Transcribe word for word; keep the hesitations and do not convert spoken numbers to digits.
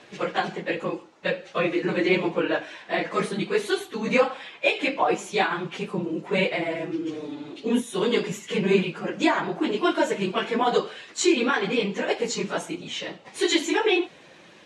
importante per, per poi lo vedremo col eh, corso di questo studio, e che poi sia anche comunque ehm, un sogno che, che noi ricordiamo, quindi qualcosa che in qualche modo ci rimane dentro e che ci infastidisce. Successivamente